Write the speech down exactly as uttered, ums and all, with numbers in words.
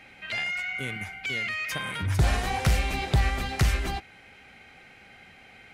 Back in, in time.